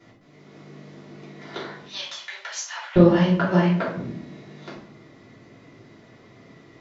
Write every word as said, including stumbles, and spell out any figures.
Я тебе поставлю лайк лайк.